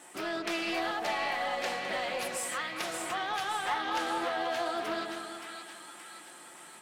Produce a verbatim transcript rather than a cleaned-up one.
will be a better place. And the world, and the world will